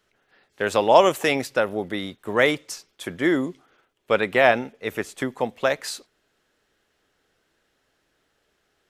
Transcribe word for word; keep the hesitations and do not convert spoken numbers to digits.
There's a lot of things that would be great to do, but again, if it's too complex